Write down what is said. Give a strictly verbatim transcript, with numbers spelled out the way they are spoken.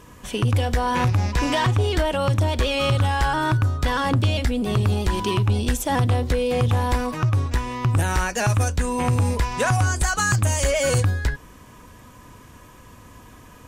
Fikaba gafi barota dera na debine debi sada bera na gafatu yo